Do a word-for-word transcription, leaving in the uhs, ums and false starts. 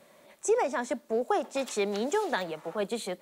基本上是不会支持，民众党也不会支持。